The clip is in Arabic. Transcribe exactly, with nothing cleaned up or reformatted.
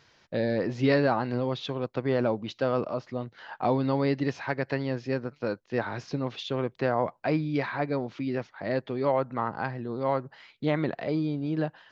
آه، زيادة عن اللي هو الشغل الطبيعي لو بيشتغل أصلا، أو إن هو يدرس حاجة تانية زيادة ت- تحسنه في الشغل بتاعه، أي حاجة مفيدة في حياته، يقعد مع أهله، يقعد يعمل أي نيلة.